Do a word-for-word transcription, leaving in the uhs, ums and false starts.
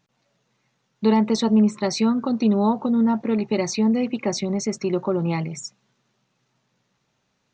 Durante su administración continuó con una proliferación de edificaciones estilo coloniales.